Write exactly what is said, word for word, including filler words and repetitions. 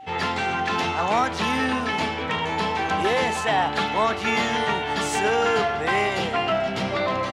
I want you, yes, I want you so bad.